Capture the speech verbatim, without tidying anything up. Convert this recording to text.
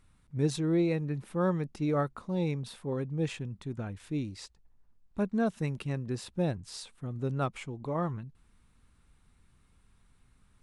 Misery and infirmity are claims for admission to thy feast, but nothing can dispense from the nuptial garment.